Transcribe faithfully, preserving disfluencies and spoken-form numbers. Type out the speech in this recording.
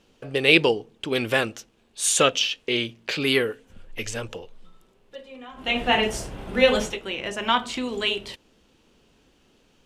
been able to invent such a clear example. But do you not think that it's realistically, is it not too late